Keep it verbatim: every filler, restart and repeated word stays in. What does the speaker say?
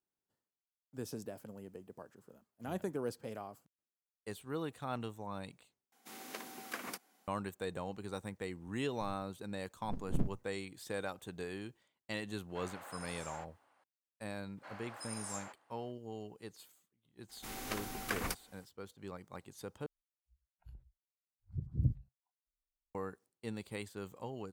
this is definitely a big departure for them. And yeah. I think the risk paid off. It's really kind of like, darned if they don't, because I think they realized and they accomplished what they set out to do, and it just wasn't for me at all. And a big thing is like, oh, well, it's it's this, and it's supposed to be like like it's supposed to. Or in the case of, oh, it's